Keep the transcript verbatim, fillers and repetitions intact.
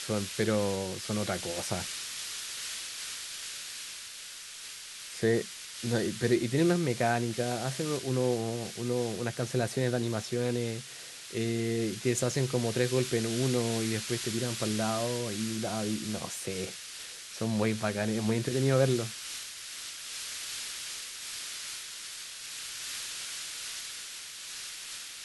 Son, pero son otra cosa. Sí. No, y, pero, y tienen unas mecánicas, hacen uno, uno, unas cancelaciones de animaciones eh, que se hacen como tres golpes en uno y después te tiran para el lado y, la- y no sé. Son muy bacanes, es muy entretenido verlo.